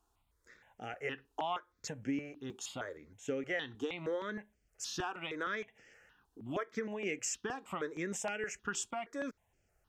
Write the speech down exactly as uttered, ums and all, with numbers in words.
Uh, it ought to be exciting. So again, game one, Saturday night. What can we expect from an insider's perspective?